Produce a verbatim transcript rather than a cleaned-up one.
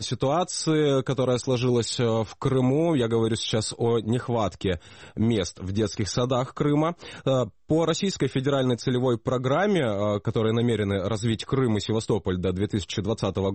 ситуации, которая сложилась в Крыму. Я говорю сейчас о нехватке мест в детских садах Крыма. По Российской федеральной целевой программе, которой намерены развить Крым и Севастополь до две тысячи двадцатого года,